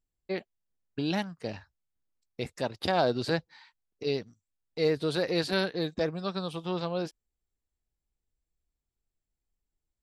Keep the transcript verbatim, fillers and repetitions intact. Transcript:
blanca, escarchada. Entonces, eh, entonces ese es el término que nosotros usamos.